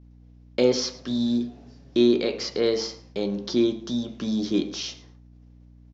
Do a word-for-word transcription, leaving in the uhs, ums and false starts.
S P A X S and K T P H